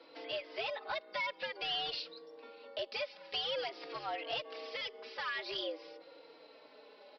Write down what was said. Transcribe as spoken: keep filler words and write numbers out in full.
is in Uttar Pradesh. It is famous for its silk sarees.